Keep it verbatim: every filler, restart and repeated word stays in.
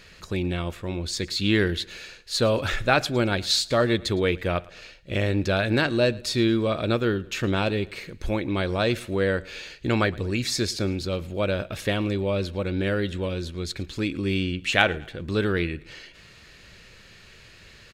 clean now for almost six years. So that's when I started to wake up. And uh, and that led to uh, another traumatic point in my life where, you know, my belief systems of what a, a family was, what a marriage was, was completely shattered, obliterated.